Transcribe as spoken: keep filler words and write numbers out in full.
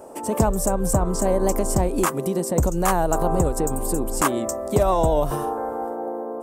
ใช้คำซ้ำๆใช้แล้วก็ใช้อีกเหมือนที่เธอใช้คำน่ารักทำให้หัวใจผมสูบฉีดโย่